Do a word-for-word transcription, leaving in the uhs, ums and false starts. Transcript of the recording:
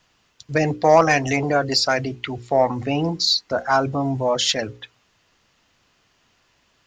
When Paul and Linda decided to form Wings, the album was shelved.